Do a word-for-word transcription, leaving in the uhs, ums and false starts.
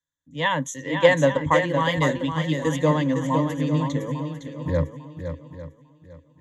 Yeah, it's again, the the party line is, "We can keep this going as long as we need to." Yep, yep, yep.